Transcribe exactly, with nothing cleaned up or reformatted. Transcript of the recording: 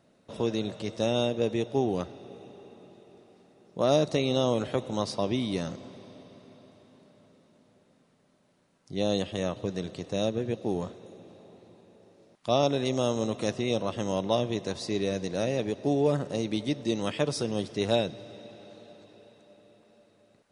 خذ الكتاب بقوة وآتيناه الحكم صبيا. يا يحيى خذ الكتاب بقوة. قال الإمام ابن كثير رحمه الله في تفسير هذه الآية: بقوة أي بجد وحرص واجتهاد.